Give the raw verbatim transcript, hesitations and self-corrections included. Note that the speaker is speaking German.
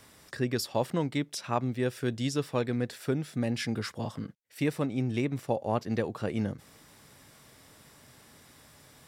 Krieg es Hoffnung gibt, haben wir für diese Folge mit fünf Menschen gesprochen. Vier von ihnen leben vor Ort in der Ukraine.